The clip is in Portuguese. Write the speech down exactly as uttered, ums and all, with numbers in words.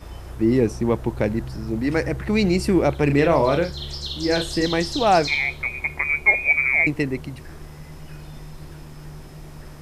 ver assim o apocalipse zumbi, mas é porque o início, a primeira hora, ia ser mais suave. Entender que tipo,